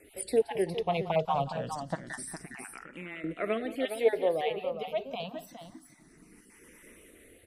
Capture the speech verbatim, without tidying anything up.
two hundred twenty-five volunteers. And our volunteers do a variety of different things.